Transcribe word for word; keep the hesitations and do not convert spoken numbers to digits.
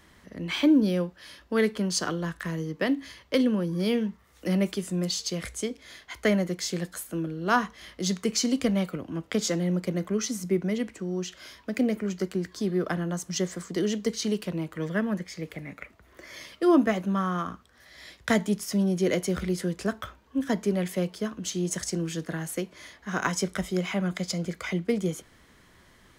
نحنيو ولكن ان شاء الله قريبا. المهم هنا كيف ما شتي اختي حطينا داكشي اللي قسم الله، جبت داكشي اللي كناكلو، ما بقيتش انا ما كناكلوش الزبيب، ما جبتوش، ما كناكلوش داك الكيوي واناناس مجفف، وجبت داكشي اللي كناكلو فريمون داكشي اللي كناكلو. ايوا من بعد ما قاديت السويني ديال اتاي وخليته يطلق، قادينا الفاكهه، مشيت اختي نوجد راسي، عرفتي بقى فيا الحال ما لقيتش عندي الكحل بلدياتي.